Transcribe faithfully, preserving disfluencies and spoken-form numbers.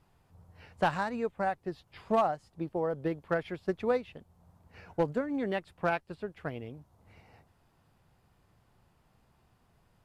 So how do you practice trust before a big pressure situation? Well, during your next practice or training,